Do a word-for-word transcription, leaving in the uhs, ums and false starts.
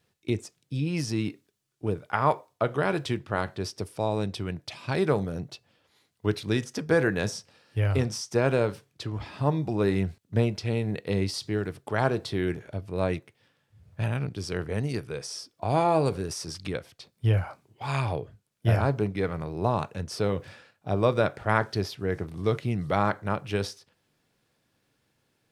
it's easy without a gratitude practice to fall into entitlement, which leads to bitterness, yeah. instead of to humbly maintain a spirit of gratitude of like, man, I don't deserve any of this. All of this is gift. Yeah. Wow. Yeah. And I've been given a lot. And so I love that practice, Rick, of looking back, not just